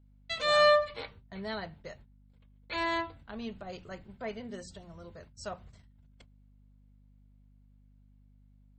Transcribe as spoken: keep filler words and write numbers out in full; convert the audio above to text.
Yeah. And then I bit. I mean, bite, like, bite into the string a little bit. So